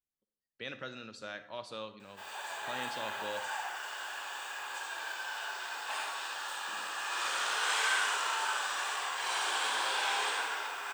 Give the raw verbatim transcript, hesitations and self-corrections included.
being the president of S A C, also, you know, playing softball.